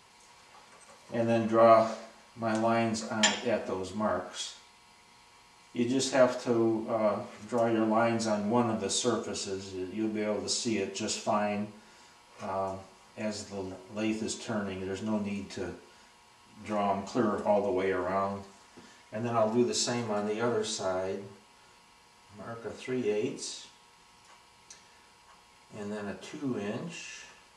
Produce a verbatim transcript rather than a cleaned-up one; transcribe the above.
and then draw my lines on at those marks. You just have to uh, draw your lines on one of the surfaces. You'll be able to see it just fine uh, as the lathe is turning. There's no need to draw them clear all the way around. And then I'll do the same on the other side. Mark a three eighths and then a two inch